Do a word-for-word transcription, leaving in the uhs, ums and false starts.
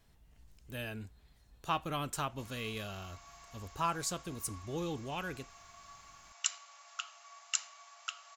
Then pop it on top of a uh, of a pot or something with some boiled water. Get